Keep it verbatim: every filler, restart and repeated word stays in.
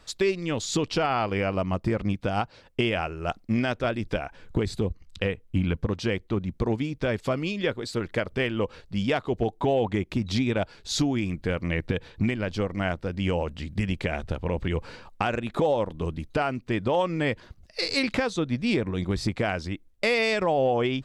sostegno sociale alla maternità e alla natalità. Questo è il progetto di Provita e Famiglia, questo è il cartello di Jacopo Coghe che gira su internet nella giornata di oggi, dedicata proprio al ricordo di tante donne, è il caso di dirlo in questi casi, eroi